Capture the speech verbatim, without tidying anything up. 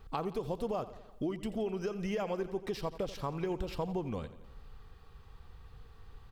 আমি তো হতবাক, ওইটুকু অনুদান দিয়ে আমাদের পক্ষে সবটা সামলে ওঠা সম্ভব নয়।